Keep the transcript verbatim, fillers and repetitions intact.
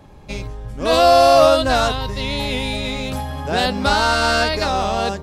No, nothing that my God